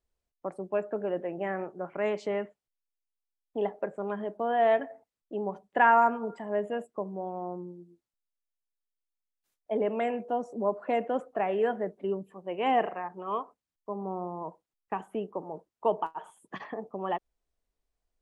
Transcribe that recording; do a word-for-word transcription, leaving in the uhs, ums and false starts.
por supuesto que lo tenían los reyes y las personas de poder, y mostraban muchas veces como elementos u objetos traídos de triunfos de guerras, ¿no? Como, casi como copas, como la